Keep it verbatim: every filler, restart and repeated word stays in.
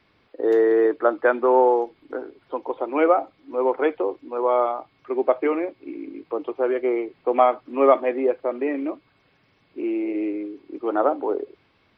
eh, planteando, eh, son cosas nuevas, nuevos retos, nuevas preocupaciones, y pues entonces había que tomar nuevas medidas también, ¿no? Y, y pues nada, pues